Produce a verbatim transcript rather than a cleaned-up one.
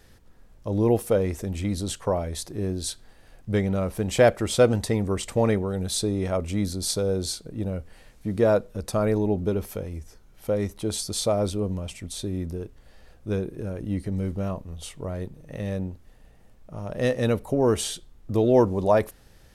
A little faith in Jesus Christ is big enough. In chapter seventeen, verse twenty, we're going to see how Jesus says, you know, if you've got a tiny little bit of faith, faith just the size of a mustard seed, that that uh, you can move mountains, right? And, uh, and and of course, the Lord would like